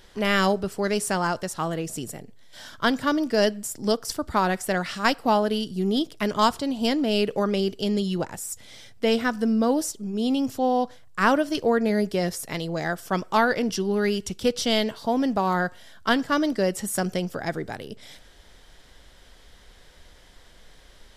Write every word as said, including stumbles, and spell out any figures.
now before they sell out this holiday season. Uncommon Goods looks for products that are high quality, unique, and often handmade or made in the U S. They have the most meaningful, out-of-the-ordinary gifts anywhere, from art and jewelry to kitchen, home and bar. Uncommon Goods has something for everybody.